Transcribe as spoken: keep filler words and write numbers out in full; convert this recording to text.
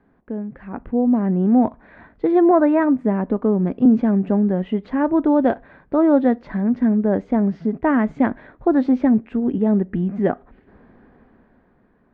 跟卡波马尼貘，这些貘的样子啊，都跟我们印象中的是差不多的，都有着长长的像是大象或者是像猪一样的鼻子哦。